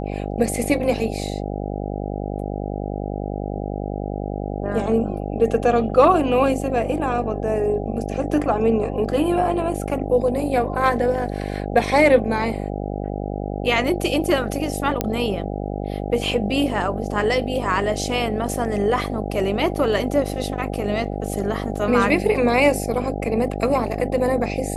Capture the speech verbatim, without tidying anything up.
بس سيبني أعيش. يعني بتترجاه ان هو يسيبها. ايه العبط ده؟ مستحيل تطلع مني. وتلاقيني بقى انا ماسكه الاغنيه وقاعده بقى بحارب معاها. يعني انت انت لما تيجي تسمعي الاغنيه بتحبيها او بتتعلقي بيها علشان مثلا اللحن والكلمات، ولا انت مش بيفرق معاك الكلمات بس اللحن طبعا مش بيفرق معايا الصراحه الكلمات قوي، على قد ما انا بحس